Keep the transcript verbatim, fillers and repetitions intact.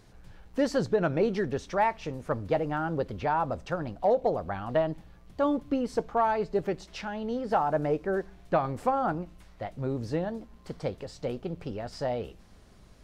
This has been a major distraction from getting on with the job of turning Opel around, and don't be surprised if it's Chinese automaker Dongfeng that moves in to take a stake in P S A.